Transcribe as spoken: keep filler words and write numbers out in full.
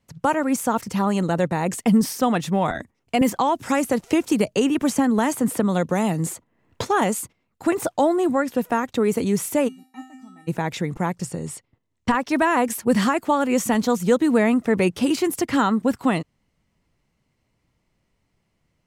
buttery soft Italian leather bags, and so much more. And is all priced at fifty to eighty percent less than similar brands. Plus, Quince only works with factories that use safe, ethical manufacturing practices. Pack your bags with high-quality essentials you'll be wearing for vacations to come with Quince.